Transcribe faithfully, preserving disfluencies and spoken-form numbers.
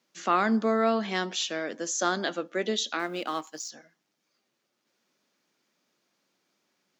Farnborough, Hampshire, the son of a British Army officer.